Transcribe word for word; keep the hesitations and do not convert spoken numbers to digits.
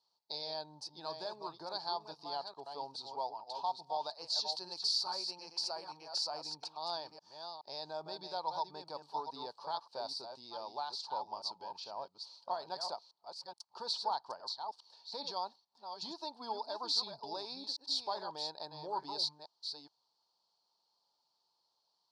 And, you know, then we're going to have the theatrical films as well on top of all that. It's just an exciting, exciting, exciting time. And uh, maybe that'll help make up for the uh, crap fest that the uh, last twelve months have been, shall it? All right, next up. Chris Flack writes, hey, John, do you think we will ever see Blade, Spider-Man, and Morbius